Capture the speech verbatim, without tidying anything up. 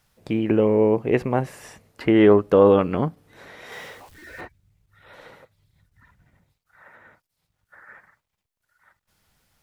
tranquilo, es más chill todo, ¿no?